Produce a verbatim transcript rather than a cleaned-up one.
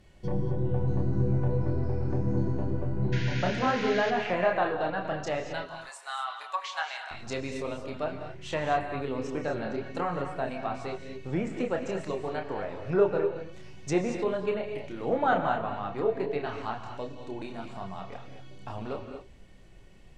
પંચમહાલ જિલ્લાના શહેરા તાલુકાના પંચાયતના કોંગ્રેસના વિપક્ષના નેતા જેબી સોલંકી પર શહેરા સિવિલ હોસ્પિટલ નજીક ત્રણ રસ્તાની પાસે વીસ થી પચીસ લોકોના ટોળાએ હુમલો કર્યો. જેબી સોલંકીને એટલો માર મારવામાં આવ્યો કે તેના હાથ પગ તોડી નાખવામાં આવ્યા. આ હુમલો